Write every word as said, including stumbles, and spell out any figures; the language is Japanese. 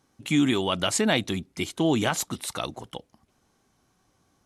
給料は出せないと言って人を安く使うこと。